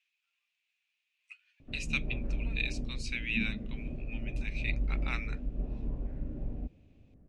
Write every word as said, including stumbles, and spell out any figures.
Esta pintura es concebida como un homenaje a Ana.